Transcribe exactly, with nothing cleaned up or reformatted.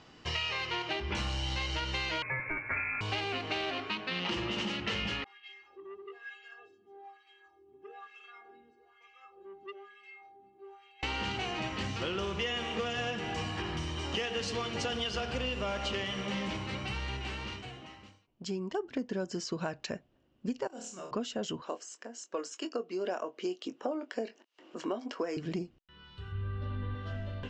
Lubię mgłę, kiedy słońca nie zakrywa cień. Dzień dobry, drodzy słuchacze. Witam Was Małgosia Żuchowska z Polskiego Biura Opieki Polker w Mount Waverly.